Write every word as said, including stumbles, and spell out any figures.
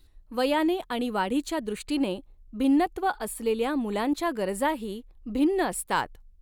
वयाने आणि वाढीच्या दृष्टीने भिन्नत्व असलेल्या मुलांच्या गरजाही भिन्न असतात.